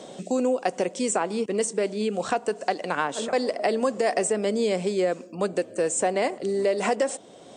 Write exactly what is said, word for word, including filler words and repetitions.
يكونوا التركيز عليه بالنسبة لمخطط الإنعاش. المدة الزمنية هي مدة سنة. الهدف